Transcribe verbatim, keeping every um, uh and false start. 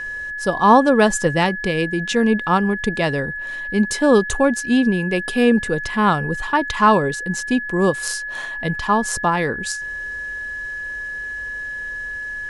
So all the rest of that day they journeyed onward together, until towards evening they came to a town with high towers and steep roofs and tall spires.